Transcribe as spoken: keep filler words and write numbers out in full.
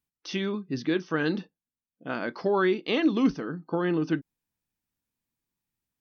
to his good friend uh, Corey and Luther. Corey and Luther